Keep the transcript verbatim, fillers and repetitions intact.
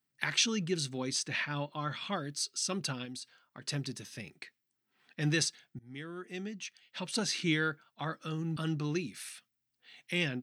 actually gives voice to how our hearts sometimes are tempted to think. And this mirror image helps us hear our own unbelief. And